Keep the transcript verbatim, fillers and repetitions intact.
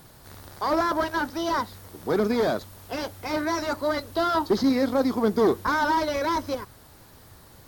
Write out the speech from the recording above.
Hola, buenos días. Buenos días. ¿Es, ¿Es Radio Juventud? Sí, sí, es Radio Juventud. Ah, vale, gracias.